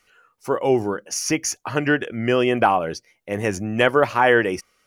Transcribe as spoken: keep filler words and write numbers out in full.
for over six hundred million dollars and has never hired a